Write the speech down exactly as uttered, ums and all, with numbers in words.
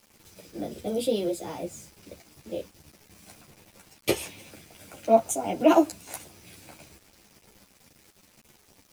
Let me show you his eyes. There. Rock's eyebrow.